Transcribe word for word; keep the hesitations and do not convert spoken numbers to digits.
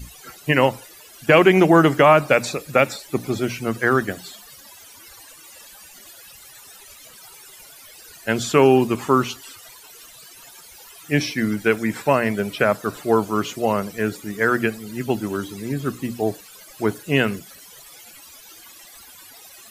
You know, doubting the word of God, that's, that's the position of arrogance. And so the first issue that we find in chapter four, verse one, is the arrogant and evildoers. And these are people within